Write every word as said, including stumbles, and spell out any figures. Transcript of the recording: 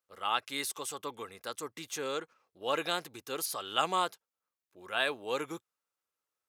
राकेस कसो तो गणिताचो टीचर वर्गांत भितर सरला मात, पुराय वर्ग